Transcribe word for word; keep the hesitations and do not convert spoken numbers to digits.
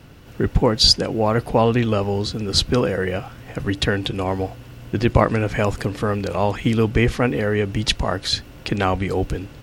reports that water quality levels in the spill area have returned to normal. The Department of Health confirmed that all Hilo Bayfront area beach parks can now be open.